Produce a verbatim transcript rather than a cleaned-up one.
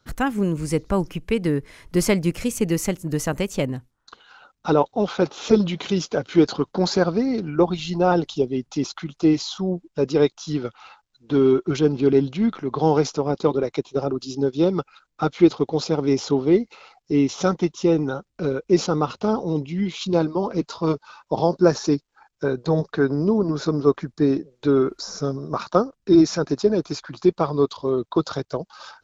Martin, vous ne vous êtes pas occupé de, de celle du Christ et de celle de Saint-Étienne. Alors en fait, celle du Christ a pu être conservée. L'original qui avait été sculpté sous la directive de Eugène Viollet-le-Duc, le grand restaurateur de la cathédrale au dix-neuvième, a pu être conservé et sauvé. Et Saint-Étienne euh, et Saint-Martin ont dû finalement être remplacés. Euh, donc nous, nous sommes occupés de Saint-Martin et Saint-Étienne a été sculpté par notre co-traitant